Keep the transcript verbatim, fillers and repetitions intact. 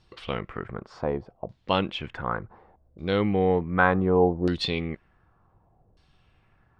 Flow improvement saves a bunch of time. No more manual routing.